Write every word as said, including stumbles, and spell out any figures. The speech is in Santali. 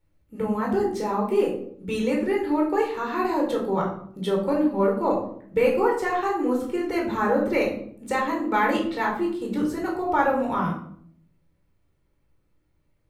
ᱱᱚᱶᱟ ᱫᱚ ᱡᱟᱣᱜᱮ ᱵᱤᱞᱟᱹᱛ ᱨᱮᱱ ᱦᱚᱲ ᱠᱚᱭ ᱦᱟᱦᱟᱲᱟ ᱦᱚᱪᱚ ᱠᱚᱣᱟ ᱡᱚᱠᱷᱚᱱ ᱦᱚᱲ ᱠᱚ ᱵᱮᱜᱚᱨ ᱡᱟᱦᱟᱱ ᱢᱩᱥᱠᱤᱞ ᱛᱮ ᱵᱷᱟᱨᱚᱛ ᱨᱮ ᱡᱟᱦᱟᱱ ᱵᱟᱹᱲᱤᱡ ᱴᱨᱟᱯᱷᱤᱠ ᱦᱤᱡᱩᱜ ᱥᱮᱱᱚᱜ ᱠᱚ ᱯᱟᱨᱚᱢᱚᱜᱼᱟ ᱾